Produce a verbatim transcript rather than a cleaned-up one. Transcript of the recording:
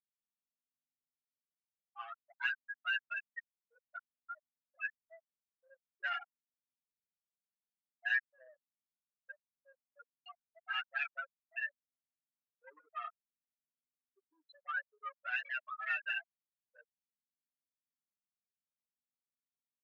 समाज के लोग महाराजा